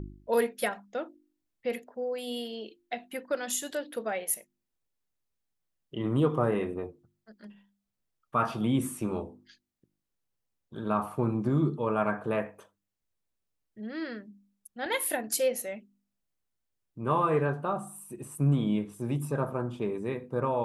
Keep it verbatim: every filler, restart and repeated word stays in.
o il piatto per cui è più conosciuto il tuo paese? Il mio paese, Mm-mm. facilissimo. La fondue o la raclette? Mm, non è francese? No, in realtà s- sni, Svizzera francese, però